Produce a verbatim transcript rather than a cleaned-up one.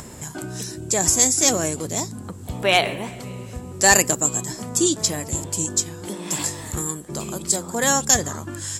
じゃあ先生は英語で Bear。 誰がバカだ。ティーチャーだよ、ティーチャー。あんた、じゃあこれわかるだろ。